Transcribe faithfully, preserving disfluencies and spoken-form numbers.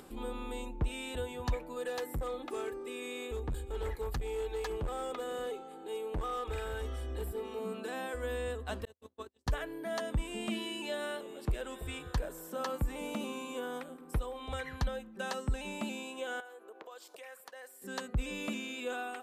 Me mentiram e o meu coração partiu. Eu não confio em nenhum homem, nenhum homem. Nesse mundo é real. Até tu pode estar na minha, mas quero ficar sozinha. Só uma noite da linha, depois esquece desse dia.